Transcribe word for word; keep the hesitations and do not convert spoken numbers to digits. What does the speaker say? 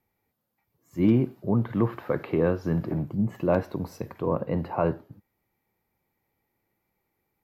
See- und Luftverkehr sind im Dienstleistungssektor enthalten.